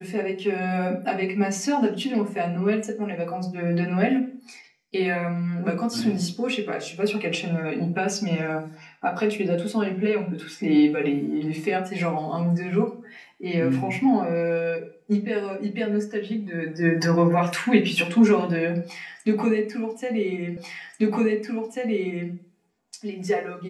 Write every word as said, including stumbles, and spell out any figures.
Je fais avec, euh, avec ma sœur, d'habitude on le fait à Noël, tu sais, pour les vacances de, de Noël. Et euh, bah, quand ils sont dispo, je sais pas, je sais pas sur quelle chaîne euh, ils passent, mais euh, après tu les as tous en replay, on peut tous les, bah, les, les faire, tu sais, genre en un ou deux jours. Et euh, mmh. franchement, euh, hyper, hyper nostalgique de, de, de revoir tout, et puis surtout genre de, de connaître toujours, tu sais, les, de connaître toujours, tu sais, les, les dialogues